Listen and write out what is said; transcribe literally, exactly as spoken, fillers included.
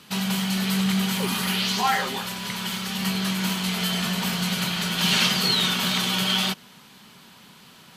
Fireworks.